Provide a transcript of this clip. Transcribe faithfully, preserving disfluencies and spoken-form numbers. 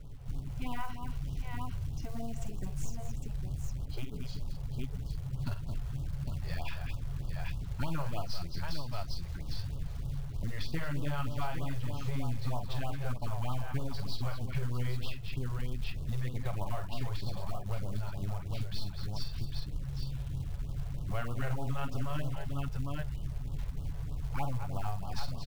Yeah, yeah, too many secrets, too many secrets. Secrets? Secrets? yeah, yeah. I know about secrets. I know about secrets. When you're staring down five-inch fiends all chopped up on wild pills and sweating pure rage, pure rage, you make a couple of hard choices about whether or not you want to keep secrets. You want to keep secrets. Do I regret holding on to mine? Holding on to mine? I don't allow myself